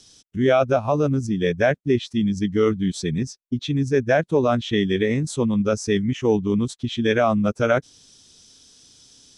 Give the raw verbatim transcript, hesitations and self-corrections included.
Rüyada halanız ile dertleştiğinizi gördüyseniz, içinize dert olan şeyleri en sonunda sevmiş olduğunuz kişilere anlatarak